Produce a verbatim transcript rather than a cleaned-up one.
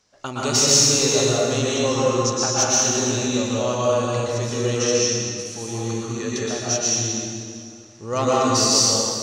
I'm guessing here that many problems actually need your hardware configuration for your computer to actually run this